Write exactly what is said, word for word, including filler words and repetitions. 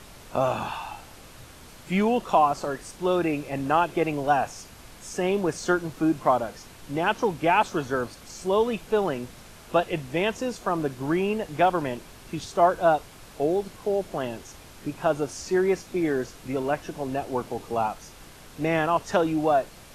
Uh, fuel costs are exploding and not getting less. Same with certain food products. Natural gas reserves slowly filling, but advances from the green government to start up old coal plants because of serious fears the electrical network will collapse. Man, I'll tell you what,